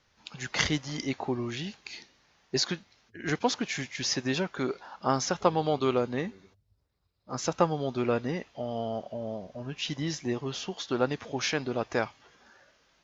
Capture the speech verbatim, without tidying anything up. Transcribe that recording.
du crédit écologique. Est-ce que je pense que tu, tu sais déjà que à un certain moment de l'année, à un certain moment de l'année, on, on- on utilise les ressources de l'année prochaine de la Terre.